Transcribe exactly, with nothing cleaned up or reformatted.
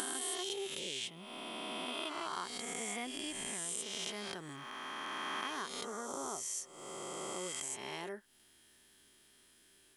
Better.